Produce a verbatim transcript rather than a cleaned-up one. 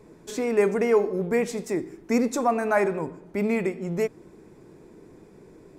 റഷ്യയിൽ എവിടെയോ ഉപേക്ഷിച്ച് തിരിച്ചു വന്നെന്നായിരുന്നു പിന്നീട് ഇദ്ദേഹം